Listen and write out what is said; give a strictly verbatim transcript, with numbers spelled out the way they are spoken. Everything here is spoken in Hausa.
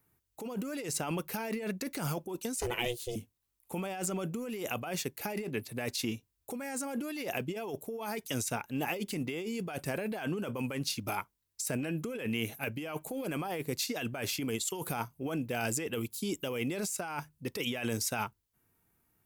kuma dole ya samu kariyar dukkan haƙoƙinsa na aiki, kuma ya zama dole a bashi kariyar da ta dace, kuma ya zama dole a biya wa kowa haƙƙinsa na aikin da ya yi ba tare da nuna bambanci ba. Sannan dole ne a biya kowane ma'aikaci albashi mai tsoka wanda zai ɗauki ɗawainiyarsa da ta iyalinsa.